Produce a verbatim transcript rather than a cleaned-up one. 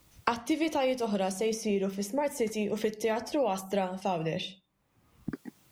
Attivitajiet oħra se jsiru fi Smart City u fit-Teatru Astra f'Għawdex.